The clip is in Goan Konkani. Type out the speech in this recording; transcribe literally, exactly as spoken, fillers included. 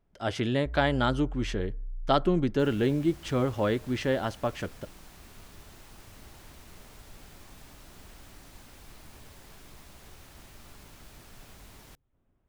आशिल्ले कांय नाजूक विशय, तातूंभितर लैंगीक छळ हो एक विशय आसपाक शकता.